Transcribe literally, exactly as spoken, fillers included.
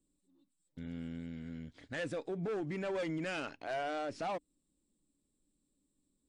mm na so obo obi na wa nyina eh sa